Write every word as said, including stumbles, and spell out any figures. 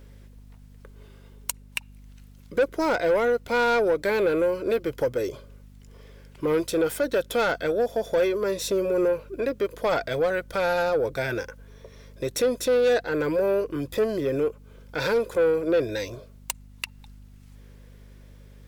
Bepɔ a ɛware paa wɔ Ghana no ne bepɔ bɛyi. Mountain Afadjato a ɛwɔ hɔhɔe mansin mu no ne bepɔ a ɛware paa wɔ Ghana. Ne tenten yɛ anamo mpem mmienu ahankron ne nnan.